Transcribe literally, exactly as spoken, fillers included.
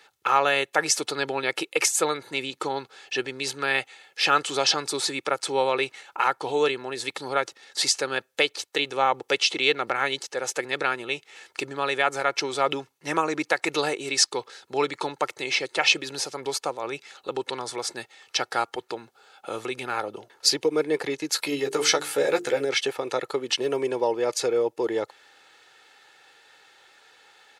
ale takisto to nebol nejaký excelentný výkon, že by my sme šancu za šancou si vypracovali a ako hovorím, oni zvyknú hrať v systéme päť tri dva alebo päť štyri jeden brániť, teraz tak nebránili. Keby mali viac hráčov vzadu, nemali by také dlhé ihrisko, boli by kompaktnejšie a ťažšie by sme sa tam dostávali, lebo to nás vlastne čaká potom v Lige národov. Si pomerne kritický, je to však fér, tréner Štefan Tarkovič nenominoval viaceré opory.